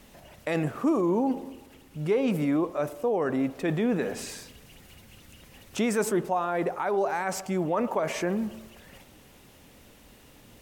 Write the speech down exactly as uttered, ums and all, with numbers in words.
And who gave you authority to do this?" Jesus replied, "I will ask you one question,